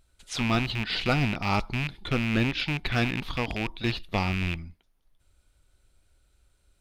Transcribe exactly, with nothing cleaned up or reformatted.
Zu manchen Schlangenarten können Menschen kein Infrarotlicht wahrnehmen.